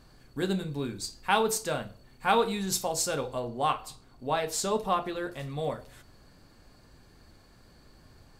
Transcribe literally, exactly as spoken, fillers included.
Rhythm and blues, how it's done, how it uses falsetto a lot, why it's so popular, and more.